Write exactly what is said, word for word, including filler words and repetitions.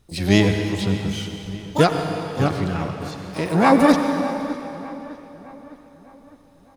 Je weer procent dus. Ja, ja. De finale. En hoe oud was